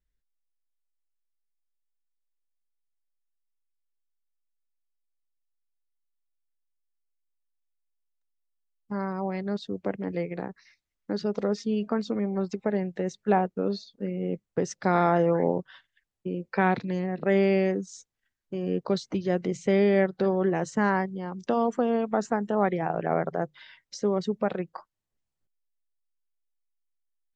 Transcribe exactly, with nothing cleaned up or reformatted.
Ah, bueno, súper, me alegra. Nosotros sí consumimos diferentes platos, eh, pescado, eh, carne de res, eh, costillas de cerdo, lasaña, todo fue bastante variado, la verdad. Estuvo súper rico.